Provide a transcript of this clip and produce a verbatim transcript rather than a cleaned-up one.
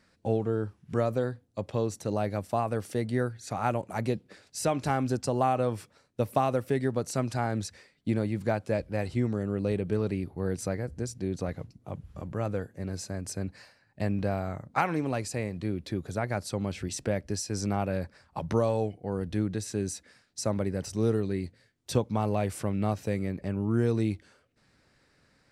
older brother opposed to like a father figure. So I don't, I get, sometimes it's a lot of the father figure, but sometimes, you know, you've got that that humor and relatability where it's like, this dude's like a, a, a brother in a sense. And and uh, I don't even like saying dude too, because I got so much respect. This is not a, a bro or a dude. This is somebody that's literally took my life from nothing and, and really